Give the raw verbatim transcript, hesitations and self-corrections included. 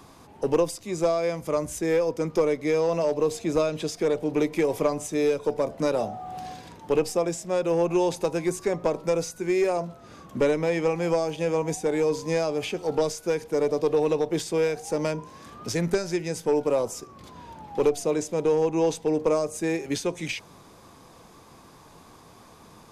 Obrovský zájem Francie o tento region a obrovský zájem České republiky o Francii jako partnera. Podepsali jsme dohodu o strategickém partnerství a bereme ji velmi vážně, velmi seriózně a ve všech oblastech, které tato dohoda popisuje, chceme zintenzivnit spolupráci. Podepsali jsme dohodu o spolupráci vysokých škol.